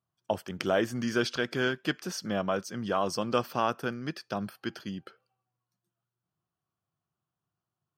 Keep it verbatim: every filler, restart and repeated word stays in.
Auf den Gleisen dieser Strecke gibt es mehrmals im Jahr Sonderfahrten mit Dampfbetrieb.